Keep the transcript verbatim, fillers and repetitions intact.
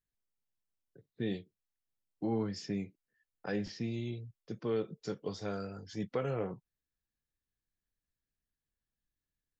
Sí, uy, sí. Ahí sí te puedo, te- o sea, sí para